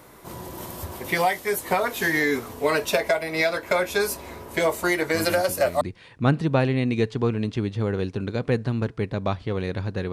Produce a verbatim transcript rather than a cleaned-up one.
If you like this coach or you want to check out any other coaches, feel free to visit us at మంత్రి బాలినేని గచ్చిబౌలి నుంచి విజయవాడ వెళ్తుండగా పెద్దంబర్పేట బాహ్య వలయ రహదారి